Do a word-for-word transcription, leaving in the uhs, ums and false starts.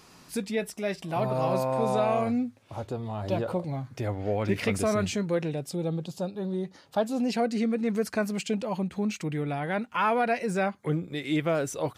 Sind die jetzt gleich laut oh, rausposaunen? Warte mal. Da, hier, gucken wir. Der Wally. Du kriegst auch noch einen schönen Beutel dazu, damit es dann irgendwie... Falls du es nicht heute hier mitnehmen willst, kannst du bestimmt auch im Tonstudio lagern. Aber da ist er. Und Eva ist auch